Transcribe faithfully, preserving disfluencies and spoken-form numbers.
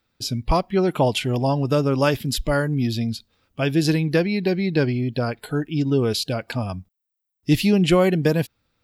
in popular culture along with other life-inspired musings by visiting w w w dot kurt e lewis dot com. If you enjoyed and benefited